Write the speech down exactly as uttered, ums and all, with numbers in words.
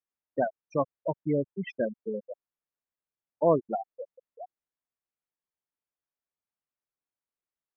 Tehát csak aki az Istentől van, az látja.